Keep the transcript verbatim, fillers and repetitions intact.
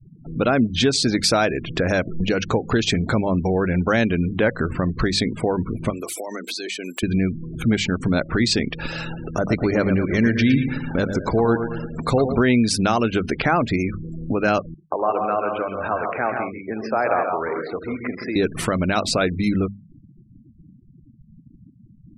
But I'm just as excited to have Judge Colt Christian come on board and Brandon Decker from Precinct four, from the foreman position to the new commissioner from that precinct. I think we have a new energy at the court. Colt brings knowledge of the county without a lot of knowledge on how the county inside operates, so he can see it from an outside view look